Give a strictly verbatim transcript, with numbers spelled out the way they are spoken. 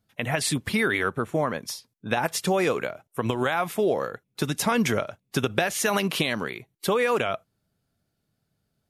and has superior performance. That's Toyota. From the RAV four to the Tundra to the best-selling Camry, Toyota